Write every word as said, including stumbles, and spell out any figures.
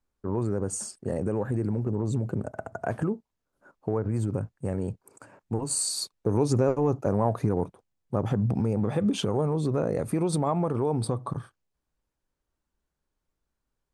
الرز ده بس، يعني ده الوحيد اللي ممكن الرز ممكن اكله، هو الريزو ده يعني. بص الرز ده دوت انواعه كتيره برضه. ما بحب ما بحبش انواع الرز ده، يعني في رز معمر اللي هو مسكر.